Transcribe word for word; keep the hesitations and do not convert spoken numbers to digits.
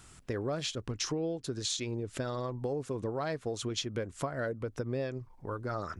They rushed a patrol to the scene and found both of the rifles which had been fired, but the men were gone.